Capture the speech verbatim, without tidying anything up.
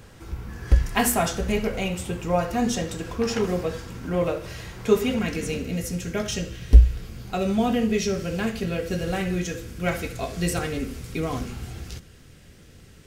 As such, the paper aims to draw attention to the crucial role of Tawfiq magazine in its introduction of a modern visual vernacular to the language of graphic design in Iran.